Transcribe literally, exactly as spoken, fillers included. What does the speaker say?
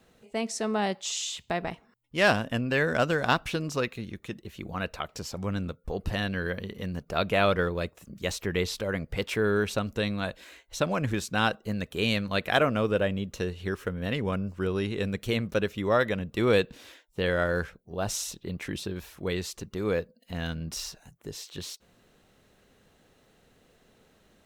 Thanks so much. Bye-bye. Yeah, and there are other options, like you could, if you want to talk to someone in the bullpen or in the dugout or like yesterday's starting pitcher or something, like someone who's not in the game. Like, I don't know that I need to hear from anyone really in the game, but if you are going to do it, there are less intrusive ways to do it. And this just